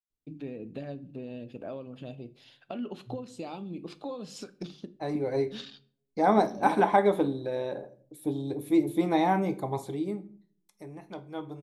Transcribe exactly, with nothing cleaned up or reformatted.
الذهب في الاول ومش عارف ايه. قال له اوف كورس يا عمي، اوف كورس. ايوه ايوه. يا عم احلى لا. حاجه في ال في ال في فينا يعني كمصريين، ان احنا بن-